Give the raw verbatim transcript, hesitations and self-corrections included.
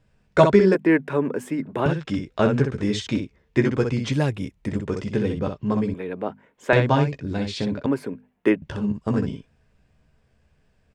ꯀꯄꯤꯂꯥ ꯇꯤꯔꯊꯝ ꯑꯁꯤ ꯚꯥꯔꯠꯀꯤ ꯑꯟꯙ꯭ꯔ ꯄ꯭ꯔꯗꯦꯁꯀꯤ ꯇꯤꯔꯨꯄꯇꯤ ꯖꯤꯂꯥꯒꯤ ꯇꯤꯔꯨꯄꯇꯤꯗ ꯂꯩꯕ ꯃꯃꯤꯡ ꯂꯩꯔꯕ ꯁꯥꯏꯕꯥꯏꯠ ꯂꯥꯏꯁꯪ ꯑꯃꯁꯨꯡ ꯇꯤꯔꯊꯝ ꯑꯃꯅꯤ꯫